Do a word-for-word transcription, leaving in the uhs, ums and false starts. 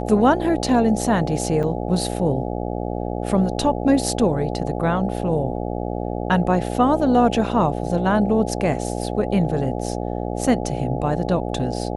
The one hotel in Sandyseal was full, from the topmost story to the ground floor, and by far the larger half of the landlord's guests were invalids, sent to him by the doctors.